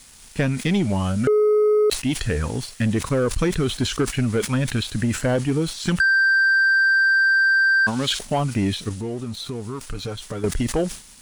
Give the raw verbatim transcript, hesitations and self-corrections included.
Can anyone details and declare Plato's description of Atlantis to be fabulous, simple, enormous quantities of gold and silver possessed by the people?